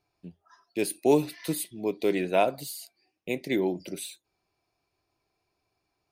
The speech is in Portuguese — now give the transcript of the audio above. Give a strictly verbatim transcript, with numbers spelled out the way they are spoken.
desportos motorizados, entre outros.